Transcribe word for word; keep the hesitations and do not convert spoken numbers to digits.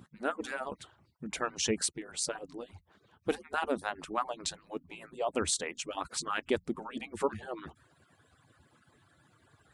No doubt, returned Shakespeare sadly. But in that event, Wellington would be in the other stage box, and I'd get the greeting from him.